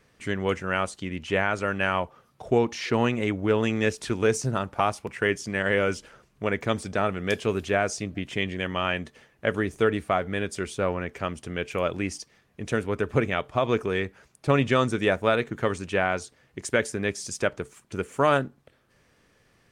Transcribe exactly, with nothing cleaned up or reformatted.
Adrian Wojnarowski, the Jazz are now, quote, showing a willingness to listen on possible trade scenarios. When it comes to Donovan Mitchell, the Jazz seem to be changing their mind every thirty-five minutes or so when it comes to Mitchell, at least in terms of what they're putting out publicly. Tony Jones of The Athletic, who covers the Jazz, expects the Knicks to step to, to the front